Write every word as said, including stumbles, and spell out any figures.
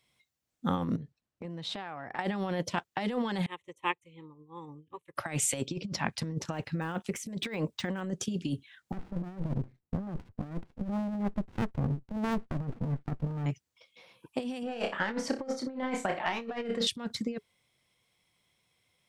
um, in the shower. I don't want to talk. I don't want to have to talk to him alone. Oh, for Christ's sake, you can talk to him until I come out, fix him a drink, turn on the T V. Hey, hey, hey, I'm supposed to be nice. Like I invited the schmuck to the